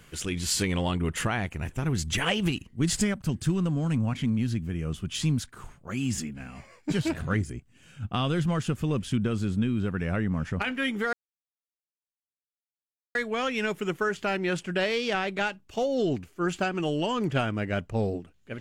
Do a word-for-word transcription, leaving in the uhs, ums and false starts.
just singing along to a track, and I thought it was jivey. We'd stay up till two in the morning watching music videos, which seems crazy now. Just crazy. Uh, there's Marshall Phillips, who does his news every day. How are you, Marshall? I'm doing very, very well. You know, for the first time yesterday, I got polled. First time in a long time I got polled. Got a